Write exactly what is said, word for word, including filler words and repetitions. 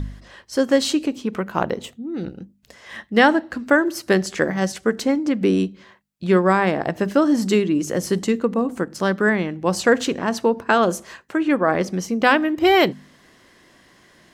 so that she could keep her cottage. Hmm. Now the confirmed spinster has to pretend to be Uriah and fulfill his duties as the Duke of Beaufort's librarian while searching Aswell Palace for Uriah's missing diamond pin.